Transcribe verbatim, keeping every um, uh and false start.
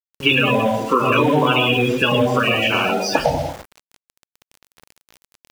you know, for no money film franchise.